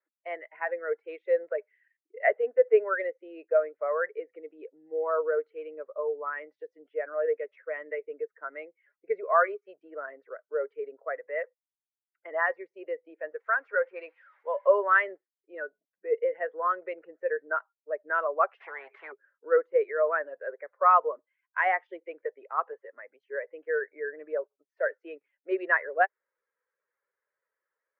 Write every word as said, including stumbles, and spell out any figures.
and having rotations. Like, I think the thing we're going to see going forward is going to be more rotating of O-lines just in general. Like a trend I think is coming because you already see D-lines ro- rotating quite a bit. And as you see this defensive fronts rotating, well, O-lines, you know, it has long been considered not like not a luxury to rotate your O-line. That's like a problem. I actually think that the opposite might be true. I think you're you're going to be able to start seeing maybe not your left